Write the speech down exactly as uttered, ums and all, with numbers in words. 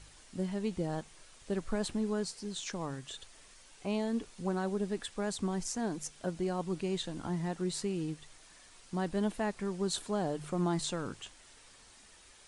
The heavy debt that oppressed me was discharged, and when I would have expressed my sense of the obligation I had received, my benefactor was fled from my search.